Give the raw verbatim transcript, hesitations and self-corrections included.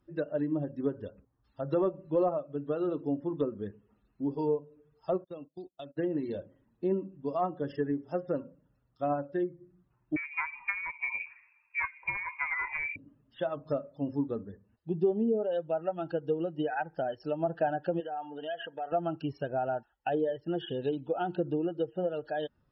arrimaha dibadda haddaba golaha badbaadada koonfur galbeed wuxuu halkan ku cadeynayaa in go'aanka Shariif Xasan qaatay shacabka koonfur galbeed gudoomiye hore ee baarlamaanka dawladda Carta isla markaana kamid ah mudanayaasha baarlamaankii sagaalaad ayaa isna sheegay go'aanka dawladda federaalka